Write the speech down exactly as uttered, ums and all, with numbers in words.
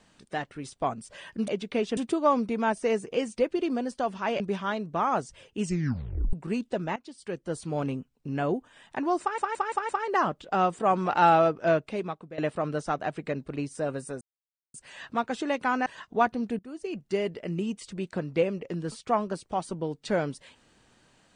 that response. Education. Tutuko Mdima says, is Deputy Minister of Higher and behind bars? Is he greet the magistrate this morning? No. And we'll find, find, find, find out uh, from uh, uh, K. Makubele from the South African Police Services. Makashule Kana, what Mduduzi did needs to be condemned in the strongest possible terms.